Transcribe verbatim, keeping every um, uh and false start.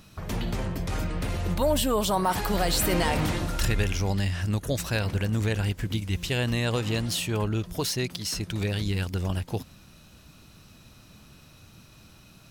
Bonjour Jean-Marc Courage-Sénac. Très belle journée. Nos confrères de la Nouvelle République des Pyrénées reviennent sur le procès qui s'est ouvert hier devant la Cour